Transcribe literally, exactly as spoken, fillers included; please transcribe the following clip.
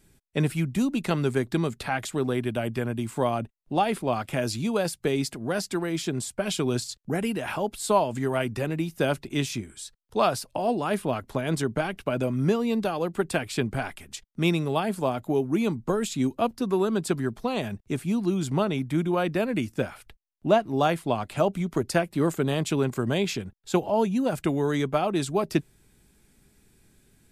And if you do become the victim of tax-related identity fraud, LifeLock has U S-based restoration specialists ready to help solve your identity theft issues. Plus, all LifeLock plans are backed by the Million Dollar Protection Package, meaning LifeLock will reimburse you up to the limits of your plan if you lose money due to identity theft. Let LifeLock help you protect your financial information, so all you have to worry about is what to